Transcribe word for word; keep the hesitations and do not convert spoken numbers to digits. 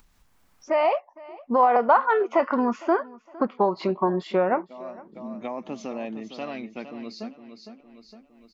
Şey, bu arada hangi takımlısın? Futbol için konuşuyorum. Şu an Galatasaraylıyım. Sen hangi takımlısın?